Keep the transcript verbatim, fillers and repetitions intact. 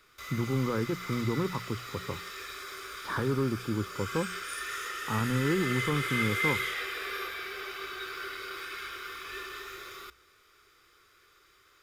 누군가에게 존경을 받고 싶어서, 자유를 느끼고 싶어서 아내의 우선순위에서